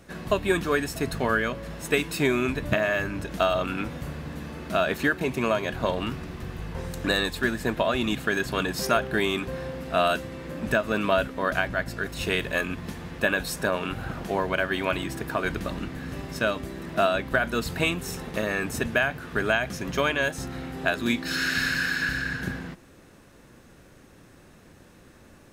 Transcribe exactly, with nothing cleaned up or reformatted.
Hope you enjoyed this tutorial. Stay tuned, and um, uh, if you're painting along at home, then it's really simple. All you need for this one is Snot Green, uh, Devlin Mud, or Agrax Earthshade, and Deneb Stone, or whatever you want to use to color the bone. So uh, grab those paints and sit back, relax, and join us as we